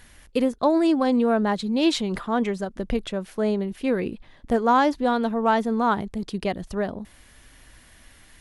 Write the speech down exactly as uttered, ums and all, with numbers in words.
It is only when your imagination conjures up the picture of flame and fury that lies beyond the horizon line that you get a thrill.